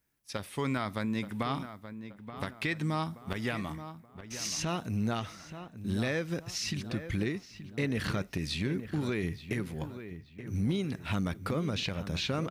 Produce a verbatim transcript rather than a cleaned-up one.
Safona vanegba, vakedma, vayama. Sana, lève s'il te plaît, enecha tes yeux, uré et vois. Min hamakom asherat hasham